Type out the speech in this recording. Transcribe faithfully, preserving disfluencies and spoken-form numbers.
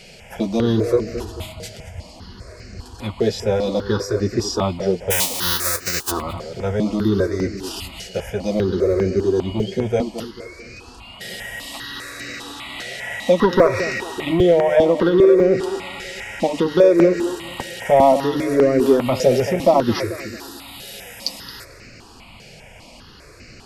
E questa è la piastra di fissaggio per la telecamera, la vendolina di affreddamento con la vendolina di computer. Ecco qua il mio aeroplanino, molto bello, fa dei video anche abbastanza simpatici.